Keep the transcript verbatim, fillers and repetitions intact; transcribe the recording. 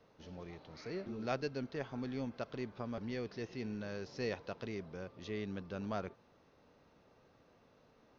الجمهورية التونسية. العدد نتاعهم اليوم تقريبا فما مئة وثلاثين سائح تقريبا جايين من الدنمارك.